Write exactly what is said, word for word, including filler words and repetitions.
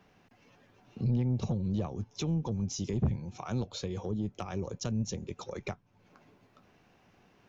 唔認同由中共自己平反六四可以帶來真正嘅改革